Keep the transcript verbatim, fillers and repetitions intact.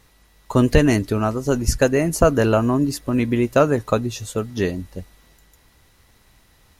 Contenente una data di scadenza della non disponibilità del codice sorgente.